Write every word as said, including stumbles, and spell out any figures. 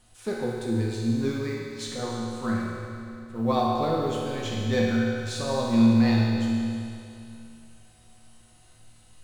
fickle to his newly discovered friend, for while Claire was finishing dinner, the solemn young man was